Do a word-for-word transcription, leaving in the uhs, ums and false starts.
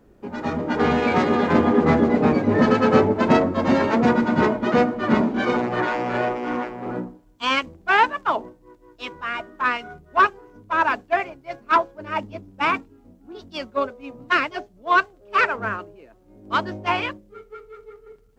And furthermore, if I find one spot of dirt in this house when I get back, we is going to be minus one cat around here. Understand?